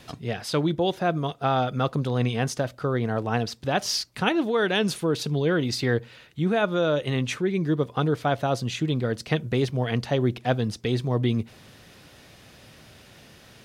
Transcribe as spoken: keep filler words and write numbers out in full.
Yeah, so we both have uh, Malcolm Delaney and Steph Curry in our lineups. But that's kind of where it ends for similarities here. You have a, an intriguing group of under five thousand shooting guards, Kent Bazemore and Tyreek Evans. Bazemore being